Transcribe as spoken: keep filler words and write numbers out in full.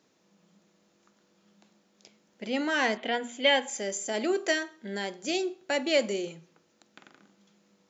Прямая трансляция салюта на День Победы.